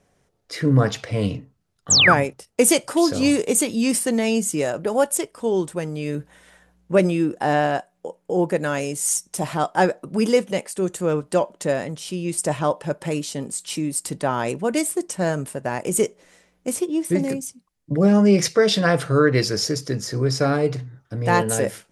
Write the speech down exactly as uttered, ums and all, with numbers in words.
too much pain. Um, Right. Is it called so you? Is it euthanasia? What's it called when you when you uh o- organize to help? I, we lived next door to a doctor, and she used to help her patients choose to die. What is the term for that? Is it is it euthanasia? well, the expression I've heard is assisted suicide. I mean, and That's it. I've